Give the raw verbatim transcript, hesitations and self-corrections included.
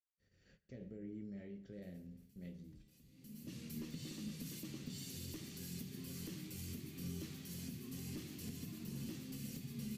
Cadbury, Marie Claire and Maggi.